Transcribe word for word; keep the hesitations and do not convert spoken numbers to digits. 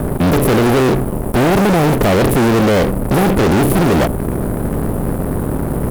എന്റെ ചെലവുകൾ പൂർണ്ണമായും കവർ ചെയ്യുമെന്ന് ഞാൻ പ്രതീക്ഷിക്കുന്നില്ല.